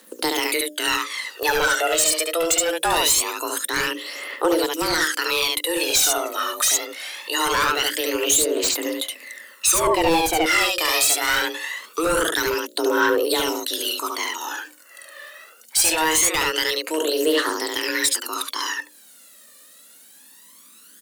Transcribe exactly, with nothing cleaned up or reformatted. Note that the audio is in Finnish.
Tätä tyttöä ja mahdollisesti tunsivat toisia kohtaan olivat valahtaneet ylisolvauksen, johon Albertin oli syyllistynyt, sulkeneet sen häikäisevään, murtamattomaan jalokivikoteloon. Silloin sydäntäni purli viha tätä naista kohtaan.